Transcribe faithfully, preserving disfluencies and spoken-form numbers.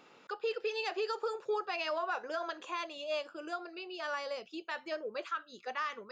ก็พี่ก็พี่นี่ไงพี่ก็เพิ่งพูดไปไงว่าแบบเรื่องมันแค่นี้เองคือเรื่องมันไม่มีอะไรเลยพี่แป๊บเดียวหนูไม่ทำอีกก็ได้หนู